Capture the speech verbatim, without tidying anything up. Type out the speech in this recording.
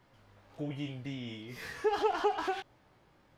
กูยินดี